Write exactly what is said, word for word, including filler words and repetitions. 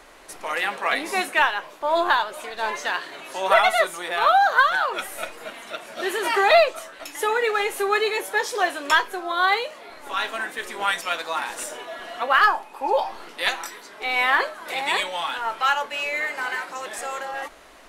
It's party on Price. You guys got a full house here, don't ya? Full Look house and we have... full house! This is great! So anyway, so what do you guys specialize in? Lots of wine? five hundred fifty wines by the glass. Oh wow, cool. Yeah. And? Anything and? you want. Uh, bottled beer, non-alcoholic soda.